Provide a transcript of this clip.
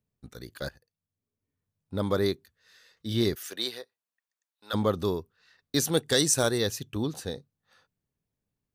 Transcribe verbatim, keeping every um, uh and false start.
तरीका है। नंबर एक, ये फ्री है। नंबर दो, इसमें कई सारे ऐसे टूल्स हैं